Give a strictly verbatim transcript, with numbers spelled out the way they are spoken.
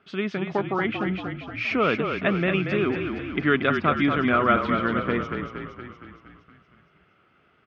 Universities and corporations should, and many do, if you're a desktop user, Mailroute's user interface.